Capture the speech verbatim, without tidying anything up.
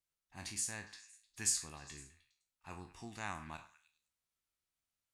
And he said, This will I do. I will pull down my